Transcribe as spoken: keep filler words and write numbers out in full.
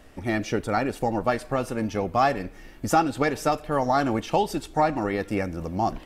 New Hampshire tonight is former Vice President Joe Biden. He's on his way to South Carolina, which holds its primary at the end of the month.